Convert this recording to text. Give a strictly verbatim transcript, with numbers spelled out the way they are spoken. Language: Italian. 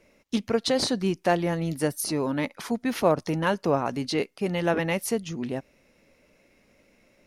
Il processo di italianizzazione fu più forte in Alto Adige che nella Venezia Giulia.